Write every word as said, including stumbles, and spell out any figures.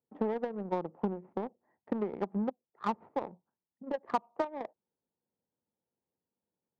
줘야 되는 거를 버렸어? 근데 얘가 분명 봤어. 근데 답장을